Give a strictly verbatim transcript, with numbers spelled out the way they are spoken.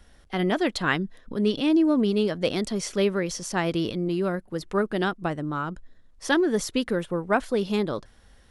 At another time, when the annual meeting of the Anti-Slavery Society in New York was broken up by the mob, some of the speakers were roughly handled.